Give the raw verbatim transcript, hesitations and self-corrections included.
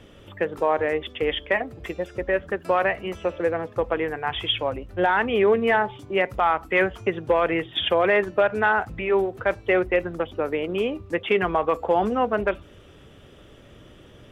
Ske zbore iz Češke, učiteljske pevske zbore in so seveda nastopali na naši šoli. Lani junija je pa pevski zbor iz šole iz Brna bil kar cel teden v Sloveniji, večinoma v Komnu, vendar